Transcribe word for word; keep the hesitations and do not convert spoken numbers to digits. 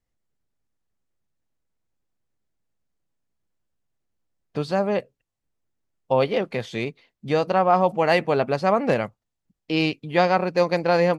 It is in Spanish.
Tú sabes, oye, que sí, yo trabajo por ahí, por la Plaza Bandera, y yo agarro y tengo que entrar, dije,